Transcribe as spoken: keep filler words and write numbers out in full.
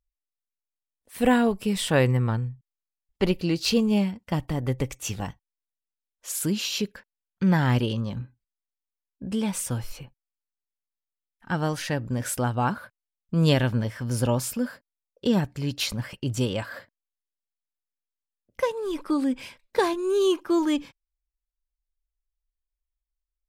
Фрауке Шойнеман. Приключения кота-детектива. Сыщик на арене. Для Софи. О волшебных словах, нервных взрослых и отличных идеях. Каникулы, каникулы!